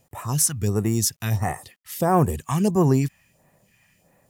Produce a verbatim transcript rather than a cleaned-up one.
Possibilities ahead. Founded on a belief